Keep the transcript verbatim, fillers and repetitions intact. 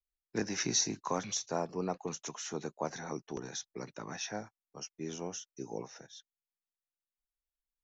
L'edifici consta d'una construcció de quatre altures, planta baixa, dos pisos i golfes.